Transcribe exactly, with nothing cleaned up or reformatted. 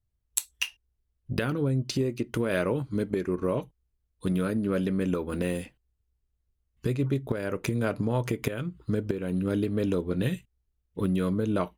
Dano weng tye ki twero me bedo rok onyo anywali me lobone. Pe gibi kwero ki ngat mo keken me bedo anywali me lobone onyo me lok